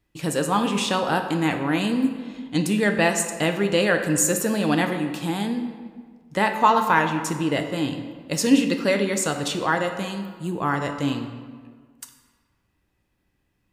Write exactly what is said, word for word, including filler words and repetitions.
Because as long as you show up in that ring and do your best every day or consistently or whenever you can, that qualifies you to be that thing. As soon as you declare to yourself that you are that thing, you are that thing.